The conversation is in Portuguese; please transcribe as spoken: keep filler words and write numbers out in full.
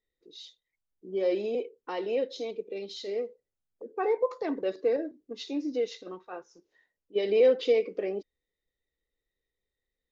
E aí, ali eu tinha que preencher. Eu parei há pouco tempo, deve ter uns quinze dias que eu não faço. E ali eu tinha que preencher